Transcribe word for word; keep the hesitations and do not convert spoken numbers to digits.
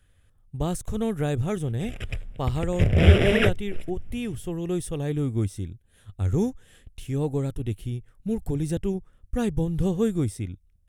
বাছখনৰ ড্ৰাইভাৰজনে পাহাৰৰ দীৰ্ঘ দাঁতিৰ অতি ওচৰলৈ চলাই লৈ গৈছিল আৰু থিয় গৰাটো দেখি মোৰ কলিজাটো প্ৰায় বন্ধ হৈ গৈছিল